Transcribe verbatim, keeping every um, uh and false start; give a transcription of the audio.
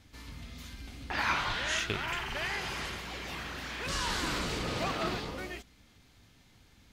Oh, shoot.